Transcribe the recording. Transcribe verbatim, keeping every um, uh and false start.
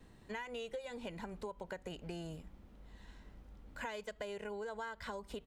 หน้านี้ก็ยังเห็นทำตัวปกติดีใครจะไปรู้แล้วว่าเขาคิด